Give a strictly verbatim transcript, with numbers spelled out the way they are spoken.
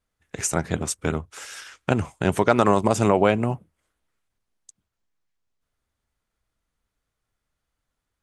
extranjeros, pero bueno, enfocándonos más en lo bueno.